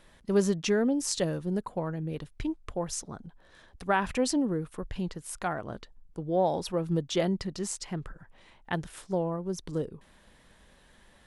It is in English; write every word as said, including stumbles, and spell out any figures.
There was a German stove in the corner made of pink porcelain. The rafters and roof were painted scarlet, the walls were of magenta distemper, and the floor was blue.